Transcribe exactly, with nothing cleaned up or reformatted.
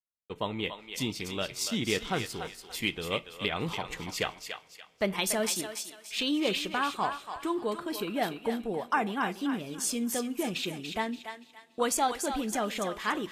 各方面进行了系列探索，取得良好成效。本台消息，十一月十八号，中国科学院公布二零二一年新增院士名单，我校特聘教授塔里